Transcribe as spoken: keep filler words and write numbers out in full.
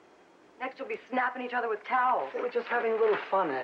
Next, you'll be snapping each other with towels. We're just having a little fun, Ed.